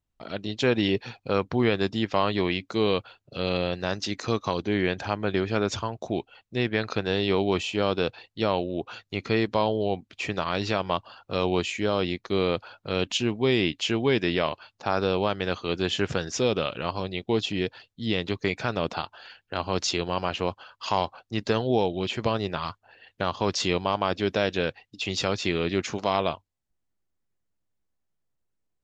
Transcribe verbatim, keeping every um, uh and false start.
呃，离这里呃不远的地方有一个呃南极科考队员他们留下的仓库，那边可能有我需要的药物，你可以帮我去拿一下吗？呃，我需要一个呃治胃治胃的药，它的外面的盒子是粉色的，然后你过去一眼就可以看到它。然后企鹅妈妈说：“好，你等我，我去帮你拿。”然后企鹅妈妈就带着一群小企鹅就出发了。